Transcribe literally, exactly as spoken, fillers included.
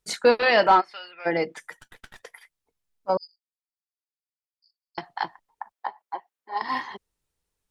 çıkıyor ya dansöz böyle tık tık tık falan.